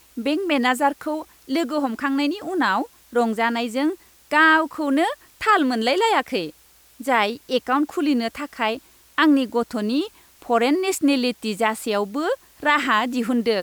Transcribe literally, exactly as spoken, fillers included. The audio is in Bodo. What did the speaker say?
बेंक मेनेजारखौ लोगो हमखांनायनि उनाव रंजानायजों गावखौनो थाल मोनलायलायाखै, जाय एकाउन्ट खुलिनो थाखाय आंनि गथ'नि फरेन नेशनेलिटि जासेयावबो राहा दिहुनदों।